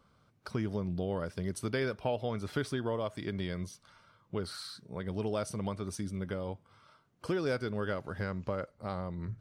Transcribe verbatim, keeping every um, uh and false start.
Cleveland lore, I think. It's the day that Paul Hoynes officially wrote off the Indians with like a little less than a month of the season to go. Clearly that didn't work out for him, but um,